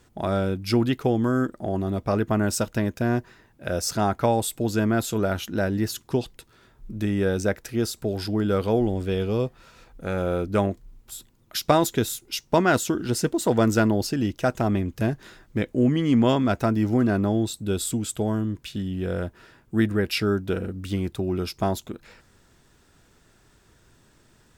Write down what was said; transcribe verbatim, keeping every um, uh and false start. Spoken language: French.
Euh, Jodie Comer, on en a parlé pendant un certain temps, euh, sera encore supposément sur la, la liste courte des euh, actrices pour jouer le rôle, on verra. Euh, donc, je pense que, je suis pas mal sûr, je ne sais pas si on va nous annoncer les quatre en même temps, mais au minimum, attendez-vous une annonce de Sue Storm puis euh, Reed Richards euh, bientôt. Là, je pense que